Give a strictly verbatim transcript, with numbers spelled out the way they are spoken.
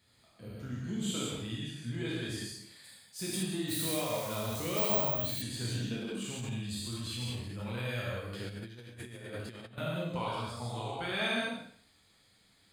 euh, plus qu'une seule prise, l'U S B-C. C'est une vieille histoire, là encore, hein, puisqu'il s'agit de l'adoption d'une disposition qui était dans l'air, euh, qui avait déjà été adoptée en amont par les instances européennes.